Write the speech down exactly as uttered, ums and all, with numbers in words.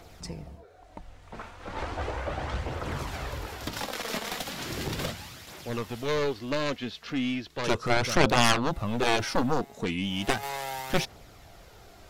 Sí.这棵硕大无朋的树木毁于一旦。这是